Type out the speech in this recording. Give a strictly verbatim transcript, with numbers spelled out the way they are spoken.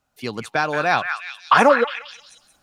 field. Let's battle it out. I don't